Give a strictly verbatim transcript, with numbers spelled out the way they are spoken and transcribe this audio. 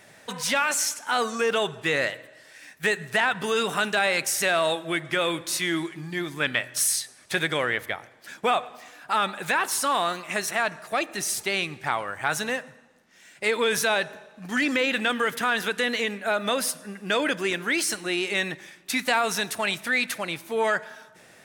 just a little bit that that blue Hyundai Excel would go to new limits to the glory of God. Well, um, that song has had quite the staying power, hasn't it? It was uh, remade a number of times, but then in uh, most notably and recently in two thousand twenty-three, twenty-four,